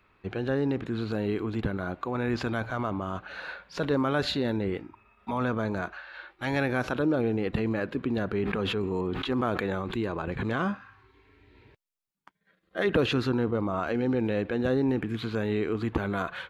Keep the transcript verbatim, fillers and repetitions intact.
ပြန်ကြားရေးနဲ့ပြည်သူ့ဆက်ဆံရေးဦးစီးဌာနကွန်မြူနတီစင်တာခန်းမမှာစက်တင်ဘာလ၈ရက်နေ့မောင်းလဲပိုင်းကနိုင်ငံတကာစာတတ်မြောက်ရေးနေ့အထိမ်းအမှတ်အသိပညာပေးတော်ရှိုးကိုကျင်းပကြအောင်သိရပါတယ်ခင်ဗျာအဲ့ဒီတော်ရှိုးဆွေးနွေးပွဲမှာအိမ်မဲမြို့နယ်ပြန်ကြားရေးနဲ့ပြည်သူ့ဆက်ဆံရေးဦးစီးဌာန